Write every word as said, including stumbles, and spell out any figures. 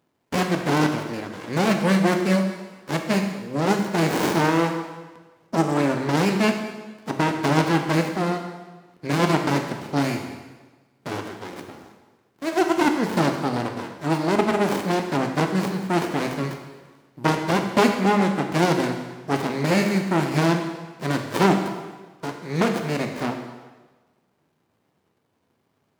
That's the body there. And I agree with you. I think once they saw or were reminded about Dodger baseball, now they'd like to play Dodger baseball. This is about yourself for a little bit. There was a little bit of a slip, there was definitely some frustration, but that big moment for Dodger was amazing for him and a group, a much needed group.